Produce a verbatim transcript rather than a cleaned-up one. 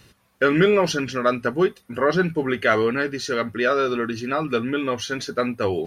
El mil nou-cents noranta-vuit, Rosen publicava una edició ampliada de l'original del mil nou-cents setanta-u.